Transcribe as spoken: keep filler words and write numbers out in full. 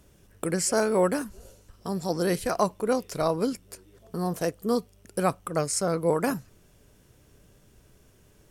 av gårde. Han hadde det ikke akkurat travelt, men han fikk noe rakla seg av gårde.